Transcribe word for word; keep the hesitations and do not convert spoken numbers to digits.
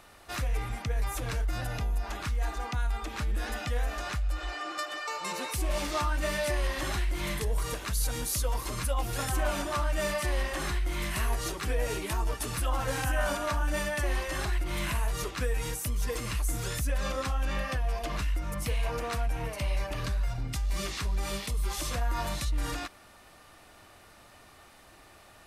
خیلی بهتره خوبی اجا منو میبینه میگه اینجا تهرانه دختر شم شاخ و دافتر تهرانه هر جا بری هوا تو داره تهرانه هر جا بری یه سوژه ای هست تهرانه تهرانه میکنی روز و شب